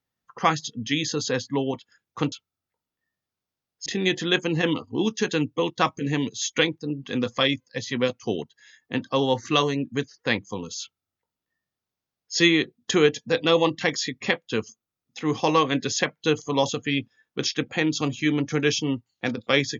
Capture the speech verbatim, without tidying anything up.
Christ Jesus as Lord. Continue to live in him, rooted and built up in him, strengthened in the faith as you were taught, and overflowing with thankfulness. See to it that no one takes you captive through hollow and deceptive philosophy which depends on human tradition and the basic